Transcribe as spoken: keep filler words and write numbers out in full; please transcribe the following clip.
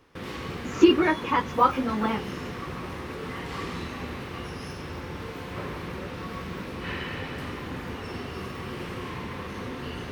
Zebra cats walk in the lamp.